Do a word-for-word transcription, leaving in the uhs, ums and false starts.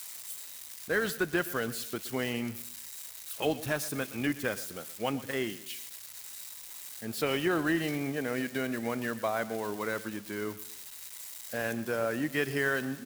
There's the difference between Old Testament and New Testament, one page. And so you're reading, you know, you're doing your one-year Bible or whatever you do, and uh, you get here and